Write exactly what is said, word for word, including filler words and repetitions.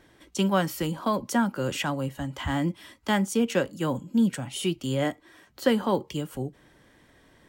尽管随后价格稍微反弹，但接着又逆转续跌，最后跌幅